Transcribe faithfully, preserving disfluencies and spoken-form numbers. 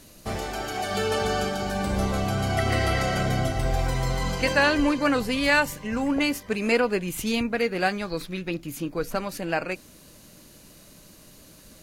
¿Qué tal? Muy buenos días. Lunes primero de diciembre del año dos mil veinticinco. Estamos en la recta